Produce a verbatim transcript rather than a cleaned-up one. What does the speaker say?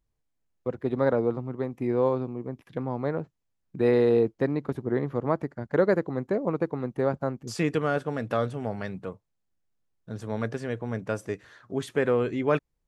porque yo me gradué en dos mil veintidós, dos mil veintitrés más o menos, de técnico superior en informática. Creo que te comenté o no te comenté bastante. Sí, tú me habías comentado en su momento. En su momento sí me comentaste. Uy, pero igual.